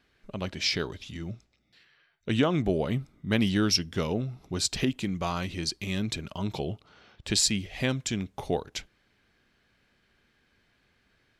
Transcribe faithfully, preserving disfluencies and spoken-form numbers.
I'd like to share with you. A young boy, many years ago, was taken by his aunt and uncle to see Hampton Court.